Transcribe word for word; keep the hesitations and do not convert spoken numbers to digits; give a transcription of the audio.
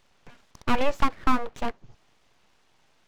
алиса хамки